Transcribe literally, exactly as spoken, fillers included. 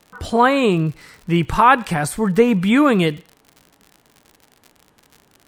playing the podcast. We're debuting it